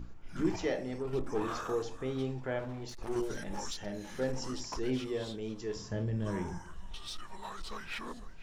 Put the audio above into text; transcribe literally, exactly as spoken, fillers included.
Utrecht Neighborhood Police Force, Peiying Primary School, and Saint Francis Xavier Major Seminary. Civilization.